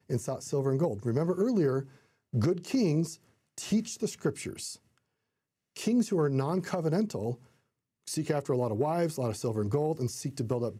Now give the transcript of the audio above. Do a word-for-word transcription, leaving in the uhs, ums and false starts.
and sought silver and gold. Remember earlier, good kings teach the scriptures. Kings who are non-covenantal seek after a lot of wives, a lot of silver and gold, and seek to build up